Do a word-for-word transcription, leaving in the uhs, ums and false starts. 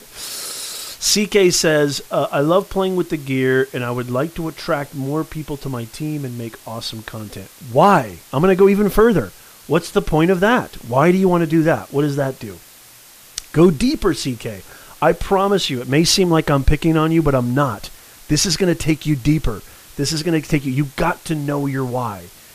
C K says, uh, I love playing with the gear, and I would like to attract more people to my team and make awesome content. Why? I'm going to go even further. What's the point of that? Why do you want to do that? What does that do? Go deeper, C K. I promise you, it may seem like I'm picking on you, but I'm not. This is going to take you deeper. This is going to take you, you've got to know your why.